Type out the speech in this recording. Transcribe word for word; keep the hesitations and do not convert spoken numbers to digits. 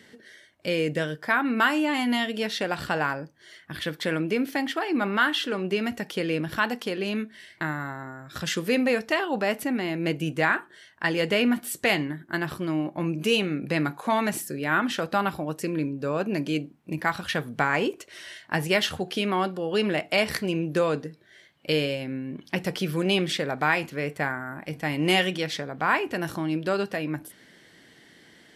דרכם מהי האנרגיה של החלל. עכשיו כשלומדים פנג שווי ממש לומדים את הכלים. אחד הכלים החשובים ביותר הוא בעצם מדידה על ידי מצפן. אנחנו עומדים במקום מסוים שאותו אנחנו רוצים למדוד, נגיד ניקח עכשיו בית, אז יש חוקים מאוד ברורים לאיך נמדוד את הכיוונים של הבית ואת ה, את האנרגיה של הבית. אנחנו נמדוד אותה עם מצפן.